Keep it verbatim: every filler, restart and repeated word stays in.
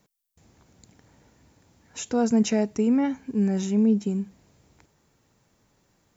что означает имя нажимидин